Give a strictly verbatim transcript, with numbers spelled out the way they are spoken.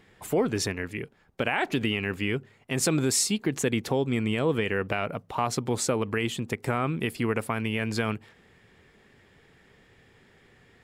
for this interview. But after the interview, and some of the secrets that he told me in the elevator about a possible celebration to come if he were to find the end zone,